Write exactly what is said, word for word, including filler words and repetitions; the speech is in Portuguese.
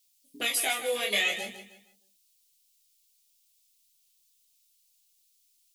Depois dá uma olhada.